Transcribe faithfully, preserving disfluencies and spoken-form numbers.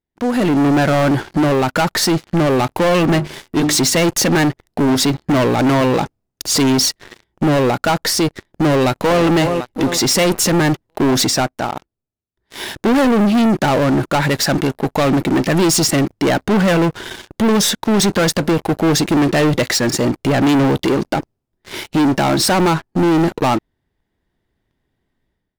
Puhelinnumeroon nolla kaksi nolla kolme yksi seitsemän kuusi nolla nolla, siis nolla kaksi nolla kolme yksi seitsemän kuusi nolla nolla. Puhelun hinta on kahdeksan pilkku kolmekymmentäviisi senttiä puhelu plus kuusitoista pilkku kuusikymmentäyhdeksän senttiä minuutilta. Hinta on sama niin lang.